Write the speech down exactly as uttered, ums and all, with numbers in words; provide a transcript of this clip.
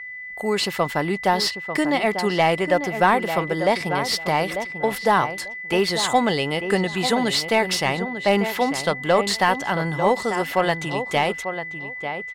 Koersen van valuta's kunnen ertoe leiden dat de waarde van beleggingen stijgt of daalt. Deze schommelingen kunnen bijzonder sterk zijn bij een fonds dat blootstaat aan een hogere volatiliteit